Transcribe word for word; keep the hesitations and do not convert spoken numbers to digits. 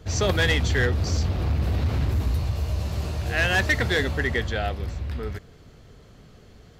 So many troops. And I think I'm doing a pretty good job of moving.